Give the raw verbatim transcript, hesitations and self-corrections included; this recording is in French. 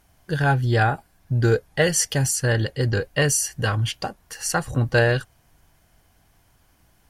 Gravia, de Hesse-Cassel et de Hesse-Darmstadt s'affrontèrent.